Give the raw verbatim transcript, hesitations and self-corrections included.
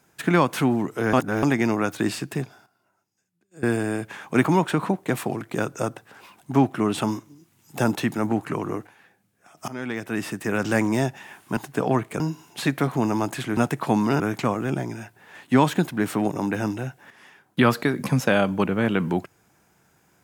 skulle jag tro, det ligger nog rätt risigt till. Och det kommer också att chocka folk att, att boklådor som den typen av boklådor, han har ju legat risigt till rätt länge, men att det orkar en situation när man till slut, att det kommer eller klarar det längre. Jag skulle inte bli förvånad om det händer. Jag ska, kan säga både vad gäller bok